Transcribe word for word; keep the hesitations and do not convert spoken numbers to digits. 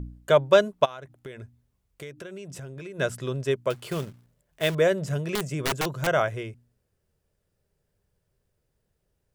Cubbon park पिणु केतिरनि ई झंगली नसुलनि जे पखियुनि ऐं ॿियनि झंगली जीव जो घरु आहे।